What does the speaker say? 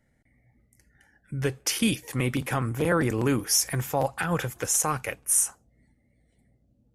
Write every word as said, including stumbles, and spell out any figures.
The teeth may become very loose and fall out of the sockets.